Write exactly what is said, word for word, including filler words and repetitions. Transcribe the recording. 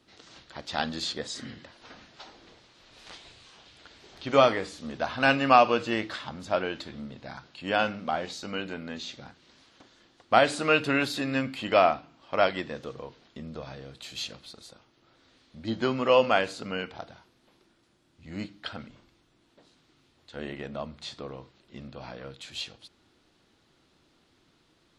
같이 앉으시겠습니다. 기도하겠습니다. 하나님 아버지 감사를 드립니다. 귀한 말씀을 듣는 시간, 말씀을 들을 수 있는 귀가 허락이 되도록 인도하여 주시옵소서. 믿음으로 말씀을 받아 유익함이 저희에게 넘치도록 인도하여 주시옵소서.